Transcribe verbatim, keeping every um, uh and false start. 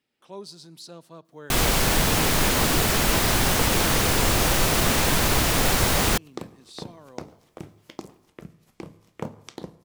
closes himself up where and his sorrow